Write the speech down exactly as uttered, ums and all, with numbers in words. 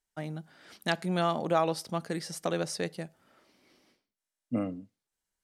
nějakými událostmi, které se staly ve světě. Hmm.